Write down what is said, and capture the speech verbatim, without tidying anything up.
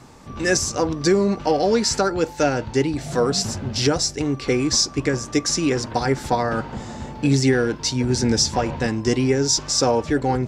This of Doom, I'll always start with uh, Diddy first, just in case, because Dixie is by far easier to use in this fight than Diddy is, so if you're going